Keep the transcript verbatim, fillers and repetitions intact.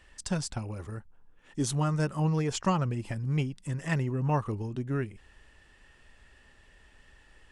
This test, however, is one that only astronomy can meet in any remarkable degree.